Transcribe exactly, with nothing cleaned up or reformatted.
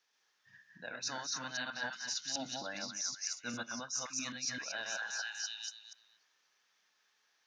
There is also an animal of small planes, the musky and glass.